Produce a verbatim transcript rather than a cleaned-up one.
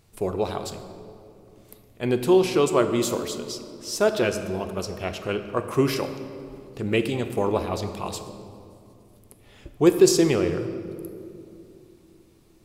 affordable housing. And the tool shows why resources, such as the Low-Income Housing Tax Credit, are crucial to making affordable housing possible. With the simulator,